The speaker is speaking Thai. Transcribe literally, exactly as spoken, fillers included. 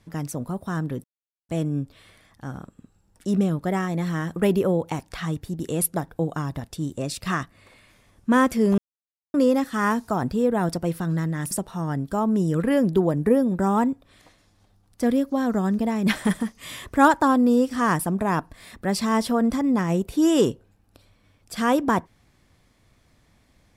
การส่งข้อความหรือเป็นอีเมลก็ได้นะคะ เรดิโอ แอท ไทยพีบีเอส ดอท โอ อาร์ ดอท ที เอช ค่ะมาถึงเรื่องนี้นะคะก่อนที่เราจะไปฟังนานาสพรก็มีเรื่องด่วนเรื่องร้อนจะเรียกว่าร้อนก็ได้นะเพราะตอนนี้ค่ะสำหรับประชาชนท่านไหนที่ใช้บัตร